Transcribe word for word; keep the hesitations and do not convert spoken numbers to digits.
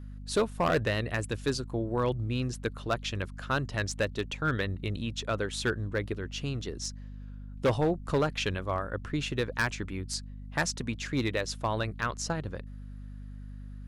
So far then as the physical world means the collection of contents that determine in each other certain regular changes, the whole collection of our appreciative attributes has to be treated as falling outside of it.